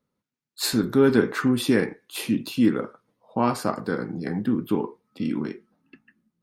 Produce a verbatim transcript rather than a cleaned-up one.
此歌的出现取替了花洒的年度作地位。